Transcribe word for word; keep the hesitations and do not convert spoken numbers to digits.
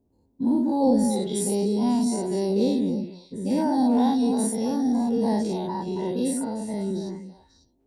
Мы полностью присоединяемся к заявлению, сделанному ранее постоянным органом Европейского Союза.